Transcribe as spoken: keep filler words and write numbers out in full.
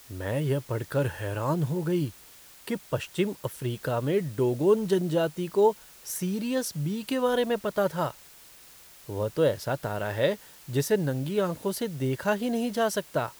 मैं यह पढ़ कर हैरान हो गई कि पश्चिम अफ़्रीका में डोगोन जनजाति को सीरियस बी के बारे में पता था। वह तो ऐसा तारा है जिसे नंगी आँखों से देखा ही नहीं जा सकता।